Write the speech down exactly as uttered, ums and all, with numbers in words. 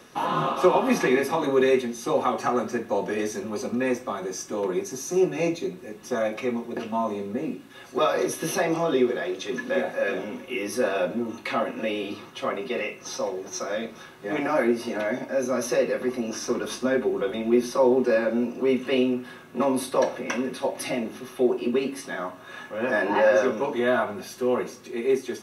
So obviously this Hollywood agent saw how talented Bob is and was amazed by this story. It's the same agent that uh, came up with The Marley and Me. Well, it's the same Hollywood agent that yeah. um, is um, currently trying to get it sold. So yeah. who knows, you know, as I said, everything's sort of snowballed. I mean, we've sold, um, we've been non-stop in the top ten for forty weeks now. Well, and, um, book, yeah, I mean, the story, it is just